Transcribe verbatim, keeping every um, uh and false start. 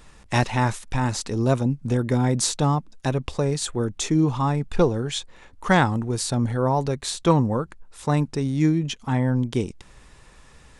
At half past eleven their guide stopped at a place where two high pillars, crowned with some heraldic stonework, flanked a huge iron gate.